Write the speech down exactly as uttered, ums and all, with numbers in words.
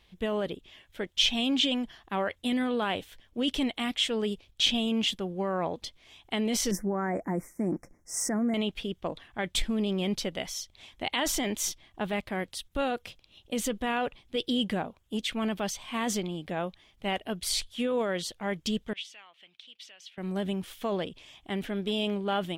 ability for changing our inner life. We can actually change the world. And this is why I think so many people are tuning into this. The essence of Eckhart's book is about the ego. Each one of us has an ego that obscures our deeper self and keeps us from living fully and from being loving